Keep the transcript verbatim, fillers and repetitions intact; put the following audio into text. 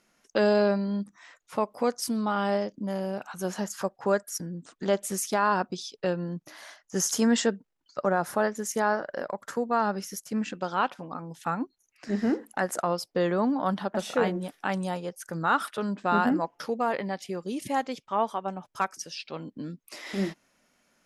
ähm, vor kurzem mal eine, also das heißt vor kurzem, letztes Jahr habe ich ähm, systemische oder vorletztes Jahr, äh, Oktober, habe ich systemische Beratung angefangen Mhm. als Ausbildung und habe Ach, das ein, schön. Jahr- ein Jahr jetzt gemacht und war im Mhm. Oktober in der Theorie fertig, brauche aber noch Praxisstunden. Mhm.